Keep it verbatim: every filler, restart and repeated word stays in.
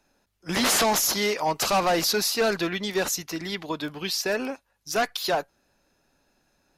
Licencié en travail social de l'Université libre de Bruxelles, Zakia